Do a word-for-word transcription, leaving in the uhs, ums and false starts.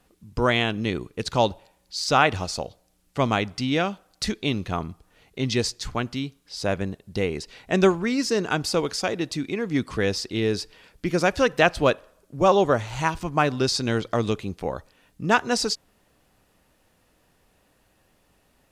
brand new. It's called Side Hustle, From Idea to Income in just twenty-seven days. And the reason I'm so excited to interview Chris is because I feel like that's what well over half of my listeners are looking for. Not necessarily